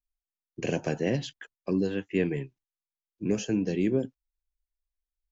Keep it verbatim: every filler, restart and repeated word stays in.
Repetesc el desafiament: no se'n deriva